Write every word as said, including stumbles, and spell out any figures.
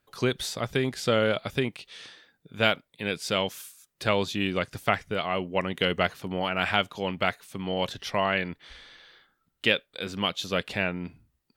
clips, I think. So I think that in itself tells you like the fact that I want to go back for more, and I have gone back for more to try and get as much as I can